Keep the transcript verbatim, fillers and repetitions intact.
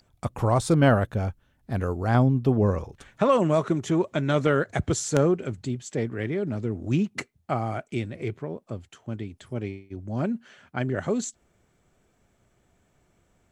across America and around the world. Hello and welcome to another episode of Deep State Radio, another week uh, in April of twenty twenty-one. I'm your host,